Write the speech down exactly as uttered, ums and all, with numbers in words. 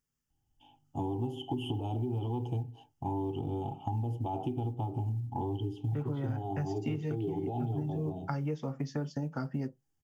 और बस कुछ सुधार की ज़रूरत है और अ, हम बस बात ही कर पाते हैं और इसमें देखो कुछ अ, यार, ऐसी हमारी तरफ चीज़ है से कि योगदान नहीं हो अपने जो पाता है। आईएएस ऑफ़िसर्स हैं काफ़ी